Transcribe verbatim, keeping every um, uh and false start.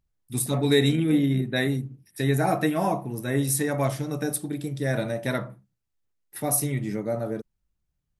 dos tabuleirinhos e daí você ia dizer, ah, tem óculos, daí você ia abaixando até descobrir quem que era, né? Que era facinho de jogar, na verdade.